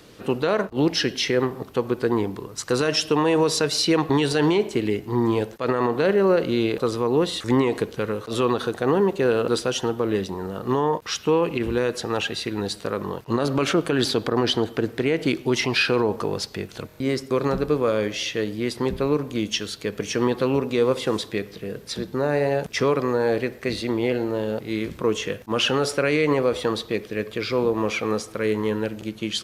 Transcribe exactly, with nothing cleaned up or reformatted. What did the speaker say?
Удар лучше, чем кто бы то ни было. Сказать, что мы его совсем не заметили, нет. По нам ударило и отозвалось в некоторых зонах экономики достаточно болезненно. Но что является нашей сильной стороной? У нас большое количество промышленных предприятий очень широкого спектра. Есть горнодобывающая, есть металлургическая, причем металлургия во всем спектре. Цветная, черная, редкоземельная и прочее. Машиностроение во всем спектре, от тяжелого машиностроения, энергетического.